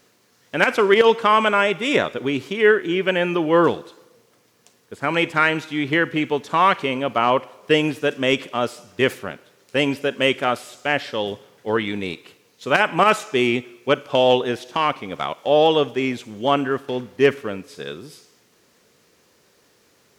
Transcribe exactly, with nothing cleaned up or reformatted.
And that's a real common idea that we hear even in the world. Because how many times do you hear people talking about things that make us different, things that make us special or unique? So that must be what Paul is talking about, all of these wonderful differences